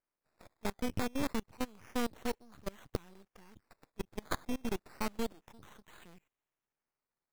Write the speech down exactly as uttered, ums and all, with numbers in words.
La P P E reprend un chantier ouvert par l'État et poursuit les travaux de construction.